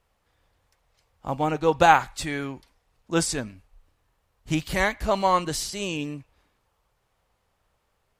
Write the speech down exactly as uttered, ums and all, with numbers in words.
I want to go back to, listen, he can't come on the scene